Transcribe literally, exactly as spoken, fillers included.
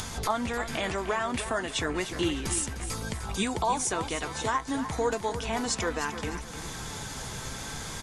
under and around furniture with ease. You also get a platinum portable canister vacuum